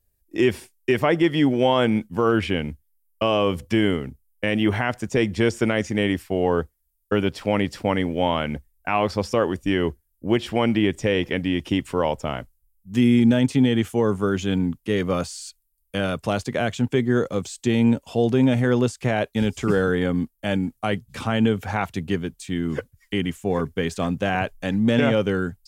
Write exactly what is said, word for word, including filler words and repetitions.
if if I give you one version of Dune and you have to take just the nineteen eighty-four or the twenty twenty-one, Alex, I'll start with you. Which one do you take and do you keep for all time? The nineteen eighty-four version gave us a plastic action figure of Sting holding a hairless cat in a terrarium, and I kind of have to give it to eighty-four based on that and many yeah. other